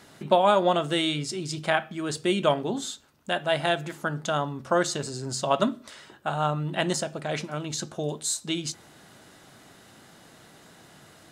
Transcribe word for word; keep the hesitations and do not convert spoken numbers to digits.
Buy one of these EasyCap U S B dongles that they have different um, processors inside them, um, and this application only supports these